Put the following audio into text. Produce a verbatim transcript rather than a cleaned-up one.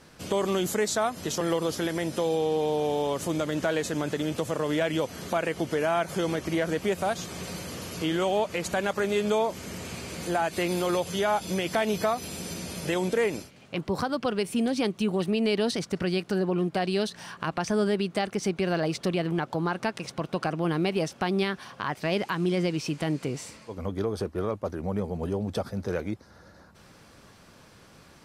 Torno y fresa, que son los dos elementos fundamentales en mantenimiento ferroviario para recuperar geometrías de piezas. Y luego están aprendiendo la tecnología mecánica de un tren. Empujado por vecinos y antiguos mineros, este proyecto de voluntarios ha pasado de evitar que se pierda la historia de una comarca que exportó carbón a media España a atraer a miles de visitantes. Porque no quiero que se pierda el patrimonio, como yo, mucha gente de aquí.